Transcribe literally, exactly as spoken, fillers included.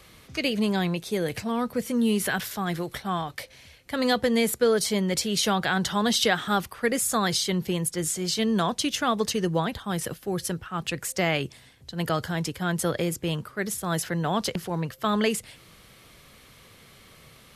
Good evening, I'm Michaela Clark with the news at five o'clock. Coming up in this bulletin, the Taoiseach and Taoiseach have criticised Sinn Féin's decision not to travel to the White House for St Patrick's Day. Donegal County Council is being criticised for not informing families